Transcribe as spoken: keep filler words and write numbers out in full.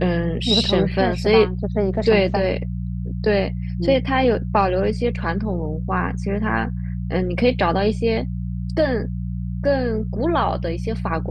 嗯省份，所以就是一个省份。对对对，所以嗯它有保留了一些传统文化。其实它，嗯，你可以找到一些更更古老的一些法国。